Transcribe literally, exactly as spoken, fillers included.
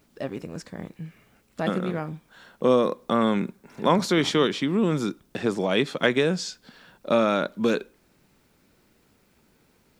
everything was current. But I could uh, be wrong. Well, um, long story short, she ruins his life, I guess. Uh, but